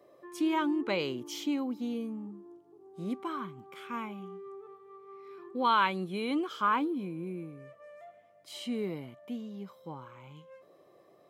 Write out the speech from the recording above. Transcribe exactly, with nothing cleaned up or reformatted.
江北秋阴一半开，晚云寒雨却低怀。